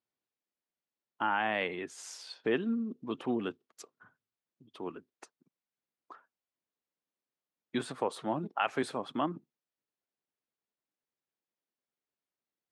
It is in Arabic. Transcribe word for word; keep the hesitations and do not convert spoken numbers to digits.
عايز فيلم بطولة بطولة يوسف عثمان. عارف يوسف عثمان؟